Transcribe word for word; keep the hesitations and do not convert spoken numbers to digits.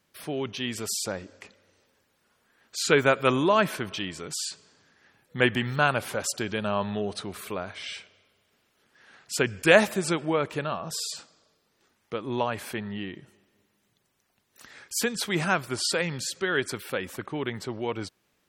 for Jesus' sake, so that the life of Jesus may be manifested in our mortal flesh. So death is at work in us, but life in you. Since we have the same spirit of faith according to what has